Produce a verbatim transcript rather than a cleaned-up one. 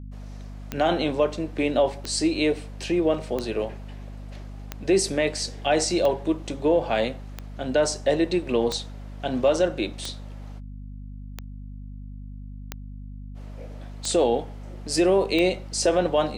non-inverting pin of C F three one four zero. This makes I C output to go high and thus L E D glows and buzzer beeps. So zero A seven one